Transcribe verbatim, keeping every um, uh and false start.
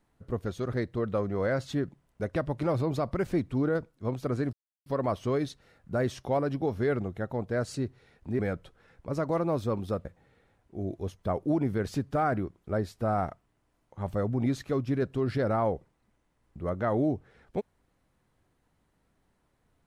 professor reitor da UniOeste. Daqui a pouquinho nós vamos à prefeitura, vamos trazer informações da escola de governo que acontece nesse momento. Mas agora nós vamos até o Hospital Universitário. Lá está Rafael Muniz, que é o diretor-geral do H U.